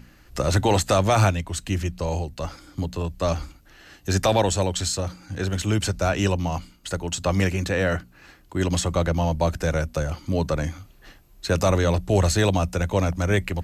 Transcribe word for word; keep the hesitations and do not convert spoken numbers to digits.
se kuulostaa vähän niin kuin skifitouhulta, mutta tota, ja sitten avaruusaluksissa esimerkiksi lypsetään ilmaa, sitä kutsutaan milk in the air, kun ilmassa on kaiken maailman bakteereita ja muuta, niin siellä tarvii olla puhdas ilma, että ne koneet mene rikki,